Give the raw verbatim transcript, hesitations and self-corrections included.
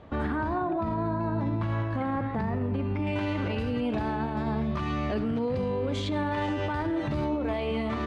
Hawang katandip kim iran agmusyan panturayan